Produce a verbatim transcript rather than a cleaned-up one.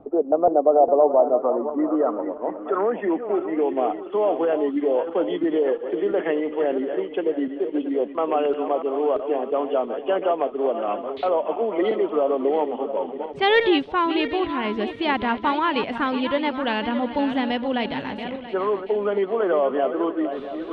这那么那把个不老板那说的几点嘛？这种是有过去的嘛，多少回来的一个，过去的这里来看一回来的，你这里的这个慢慢的说嘛，就说这样涨价嘛，涨价嘛就说那嘛，然后အခုလေးနေဆိုတော့လုံးဝမဟုတ်ပါဘူး။ဆရာတို့ဒီဖောင်လေးပို့ထားတယ်ဆိုဆရာဒါဖောင်ကလေအဆောင်ရည်အတွက်နဲ့ပို့လာတာဒါမှမဟုတ်ပုံစံပဲပို့လိုက်တာလားဆရာ။ကျွန်တော်တို့ပုံစံတွေပို့လိုက်တော့ဗျာသူတို့ဒီ